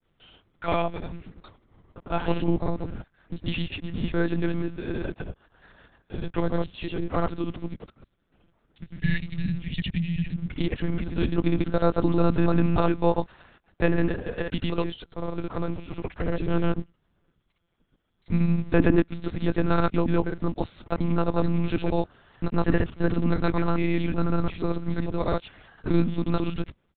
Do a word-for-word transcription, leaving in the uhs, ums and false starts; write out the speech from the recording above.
Dziś będziemy prowadzić dzisiaj bardzo długi podcast. Pierwszym drugim zaadresowanym albo epidemiologicznym komentarzu szukania się ten epizod jeden na obecną ostatnim nadawanym rzeszowo na tyle nagrywania i na nasz zaraz nie wiedzieć z